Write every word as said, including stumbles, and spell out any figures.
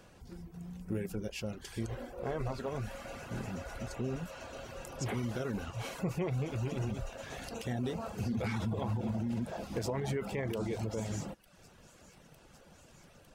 You ready for that shot of tequila? I am. How's it going? Mm-hmm. It's going. It's going better now. Candy? As long as you have candy, I'll get in the bag.